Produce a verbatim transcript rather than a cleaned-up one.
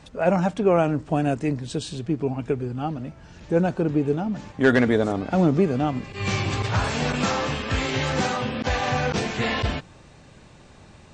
I don't have to go around and point out the inconsistencies of people who aren't going to be the nominee. They're not going to be the nominee. You're going to be the nominee. I'm going to be the nominee.